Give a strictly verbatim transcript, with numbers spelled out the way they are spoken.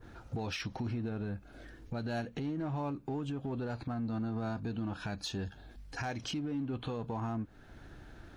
با شکوهی داره و در عین حال اوج قدرتمندانه و بدون خدشه. ترکیب این دوتا با هم